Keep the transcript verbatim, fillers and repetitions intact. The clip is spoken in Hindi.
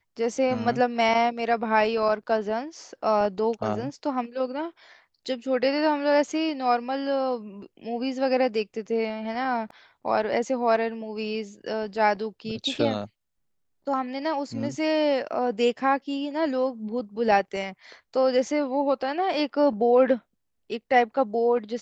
जैसे हम्म। मतलब मैं, मेरा भाई और कजन्स, दो हाँ। कजन्स, तो हम लोग ना जब छोटे थे तो हम लोग ऐसे नॉर्मल मूवीज वगैरह देखते थे, है ना। और ऐसे हॉरर मूवीज, जादू की, ठीक अच्छा। है। तो हमने ना उसमें हम्म। से अ, देखा कि ना लोग भूत बुलाते हैं। तो जैसे वो होता है ना एक बोर्ड, एक टाइप का बोर्ड